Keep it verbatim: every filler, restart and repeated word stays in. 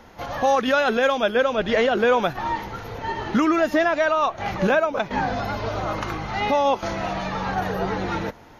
ဟောဒီကလဲတော့မယ်လဲတော့မယ်ဒီအိမ်ကလဲတော့မယ်လူလူနဲ့ဆင်းလာခဲ့တော့လဲတော့မယ်ဟော